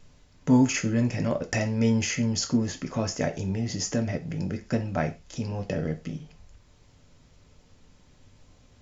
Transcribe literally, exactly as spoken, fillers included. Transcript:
Both children cannot attend mainstream schools because their immune systems have been weakened by chemotherapy.